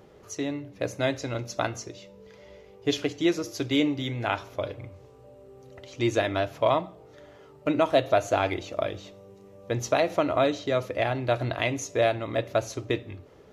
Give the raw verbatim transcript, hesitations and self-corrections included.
zehn, Vers neunzehn und zwanzig. Hier spricht Jesus zu denen, die ihm nachfolgen. Ich lese einmal vor. Und noch etwas sage ich euch. Wenn zwei von euch hier auf Erden darin eins werden, um etwas zu bitten,